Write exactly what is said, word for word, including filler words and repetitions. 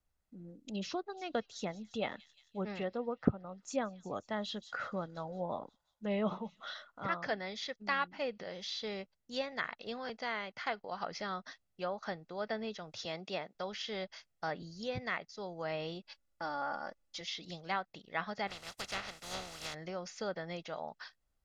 嗯，你说的那个甜点，我嗯。觉得我可能见过，但是可能我没有，它可嗯能是搭嗯配的是椰奶，因为在泰国好像有很多的那种甜点都是呃以椰奶作为呃就是饮料底，然后在里面会加很多五颜六色的那种